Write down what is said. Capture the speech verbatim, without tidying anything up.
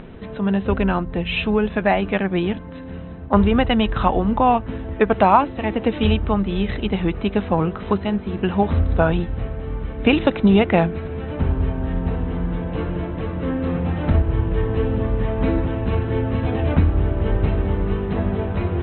zu einem sogenannten Schulverweigerer wird und wie man damit umgehen kann, über das reden Philipp und ich in der heutigen Folge von Sensibel hoch zwei. Viel Vergnügen!